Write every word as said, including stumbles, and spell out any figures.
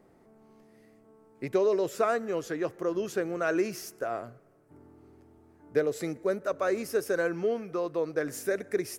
Y todos los años ellos producen una lista de los cincuenta países en el mundo donde el ser cristiano